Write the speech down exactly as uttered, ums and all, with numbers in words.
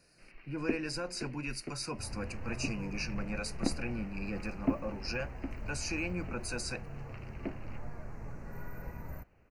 Его реализация будет способствовать упрочению режима нераспространения ядерного оружия, расширению процесса